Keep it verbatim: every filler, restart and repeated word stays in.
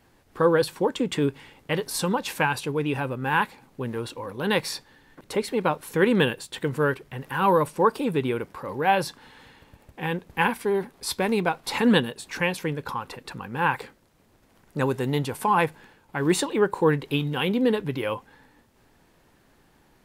ProRes four twenty-two edits so much faster whether you have a Mac, Windows, or Linux. It takes me about thirty minutes to convert an hour of four K video to ProRes, and after spending about ten minutes transferring the content to my Mac. Now with the Ninja five, I recently recorded a ninety minute video